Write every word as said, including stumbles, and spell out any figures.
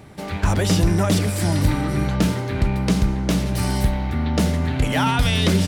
Habe ich in euch gefunden. Ja, wie ich